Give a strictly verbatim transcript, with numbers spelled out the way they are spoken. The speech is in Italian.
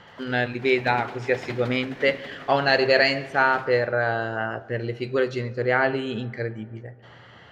li veda così assiduamente, ho una riverenza per per le figure genitoriali incredibile.